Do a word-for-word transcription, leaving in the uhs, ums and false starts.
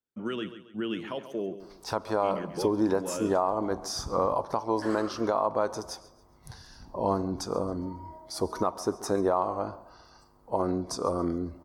Ich habe ja so die letzten Jahre mit äh, obdachlosen Menschen gearbeitet und ähm, so knapp siebzehn Jahre und ähm,